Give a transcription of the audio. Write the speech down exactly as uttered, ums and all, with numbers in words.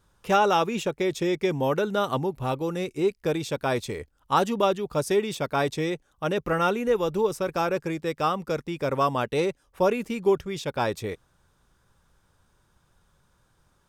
ખ્યાલ આવી શકે છે કે મૉડલના અમુક ભાગોને એક કરી શકાય છે, આજુબાજુ ખસેડી શકાય છે અને પ્રણાલીને વધુ અસરકારક રીતે કામ કરતી કરવા માટે ફરીથી ગોઠવી શકાય છે.